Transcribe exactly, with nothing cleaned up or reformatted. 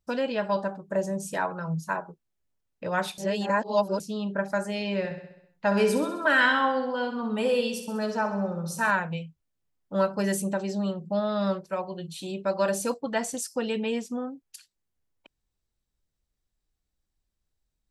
escolheria voltar pro presencial, não, sabe? Eu acho que aí Exato. novo, assim, para fazer talvez uma aula no mês com meus alunos, sabe? Uma coisa assim, talvez um encontro, algo do tipo. Agora, se eu pudesse escolher mesmo,